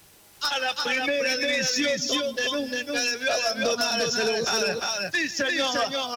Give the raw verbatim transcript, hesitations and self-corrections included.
a la primera división donde nunca debió abandonar ese lugar. Sí, señor.